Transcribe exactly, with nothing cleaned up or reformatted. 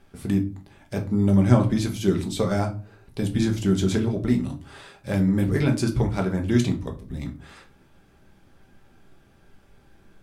Fordi at når man hører om spiseforstyrrelsen, så er den spiseforstyrrelse jo selve problemet. Men på et eller andet tidspunkt har det været en løsning på et problem.